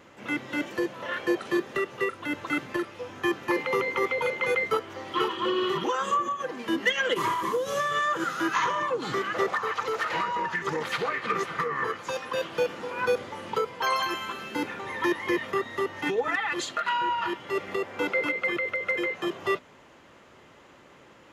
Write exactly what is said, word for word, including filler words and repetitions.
Whoa, Nelly! Whoa! I thought these were flightless birds. four X!